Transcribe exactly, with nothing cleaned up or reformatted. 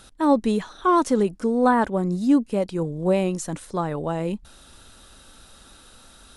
I'll be heartily glad when you get your wings and fly away.